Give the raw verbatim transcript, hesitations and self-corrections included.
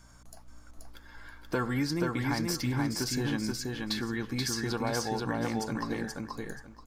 The reasoning, the behind, reasoning Stephen's decision, decision to release to his arrival remains unclear. unclear.